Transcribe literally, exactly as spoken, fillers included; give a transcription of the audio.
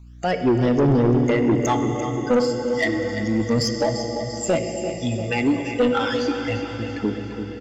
But you never know them without, because an animal spot fact in many of them are hidden into.